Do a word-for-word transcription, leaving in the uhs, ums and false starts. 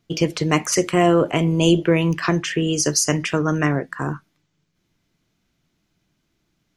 native to Mexico and neighboring countries of Central America.